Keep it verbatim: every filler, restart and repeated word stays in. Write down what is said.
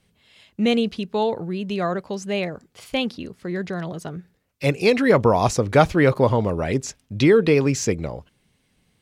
Many people read the articles there. Thank you for your journalism. And Andrea Bross of Guthrie, Oklahoma writes, Dear Daily Signal,